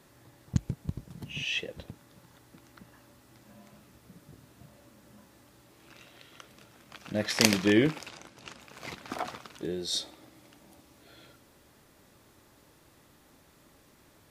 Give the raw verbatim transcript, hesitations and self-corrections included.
Shit. Next thing to do is